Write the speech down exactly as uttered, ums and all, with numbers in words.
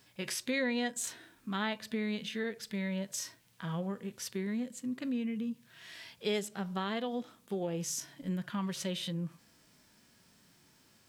experience, my experience, your experience, our experience in community, is a vital voice in the conversation